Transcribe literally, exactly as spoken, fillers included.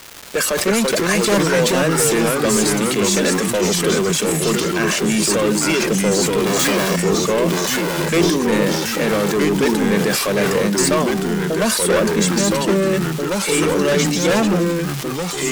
به خاطر اینکه اگر واقعا سلف دامستیکیشن اتفاق افتاده باشه، خود اهلی سازی اتفاق افتاده باشه در فرودگاه بدون اراده و بدون دخالت انسان، وقت سوال پیش میاد که حیوانای دیگه هم